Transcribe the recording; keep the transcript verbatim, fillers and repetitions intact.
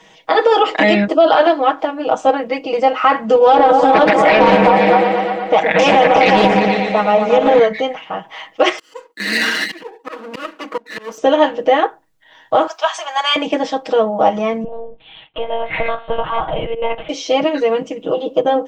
انا بقى رحت ايوه. جبت بقى القلم وقعدت اعمل اثار الرجل ده لحد ورا خالص، تقيلة كده متعينة تنحى. كنت ببص لها البتاع، وانا كنت بحسب ان انا يعني كده شاطره وقال يعني كده. بس انا الصراحه اللعب في الشارع زي ما انتي بتقولي كده